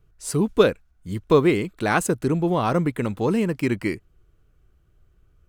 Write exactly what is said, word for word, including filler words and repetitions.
Super! இப்பவே கிளாஸ திரும்பவும் ஆரம்பிக்கணும் போல எனக்கு இருக்கு.